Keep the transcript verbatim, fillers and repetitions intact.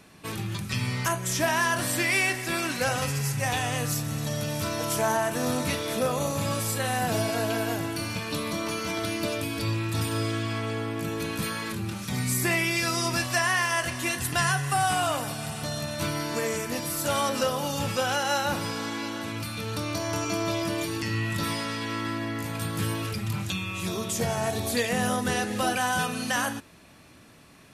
I try to see through love's disguise. I try to get closer. Say you'll be there to catch my fall when it's all over. You'll try to tell me, but I'm not.